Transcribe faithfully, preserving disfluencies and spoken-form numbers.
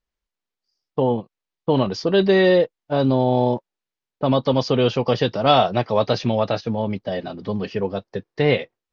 そう、そうなんです。それで、あの、たまたまそれを紹介してたら、なんか私も私もみたいなのどんどん広がってって、